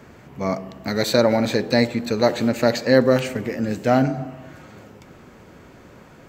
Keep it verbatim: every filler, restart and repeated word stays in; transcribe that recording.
But like I said, I want to say thank you to Lux and Effects Airbrush for getting this done.